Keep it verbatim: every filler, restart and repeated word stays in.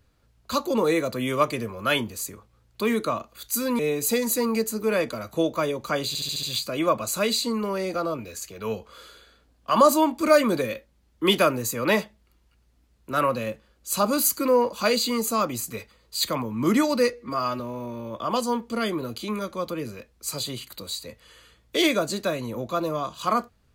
過去の映画というわけでもないんですよ。というか、普通に、えー、先々月ぐらいから公開を開始したいわば最新の映画なんですけど、Amazon プライムで見たんですよね。なので、サブスクの配信サービスで、しかも無料で、まあ、あのー、Amazon プライムの金額はとりあえず差し引くとして、映画自体にお金は払っ